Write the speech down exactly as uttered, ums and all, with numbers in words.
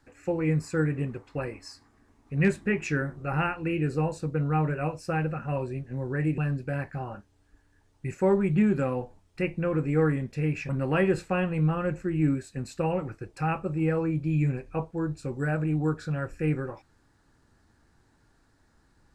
fully inserted into place. In this picture, the hot lead has also been routed outside of the housing and we're ready to lens back on. Before we do though, take note of the orientation. When the light is finally mounted for use, install it with the top of the L E D unit upward so gravity works in our favor.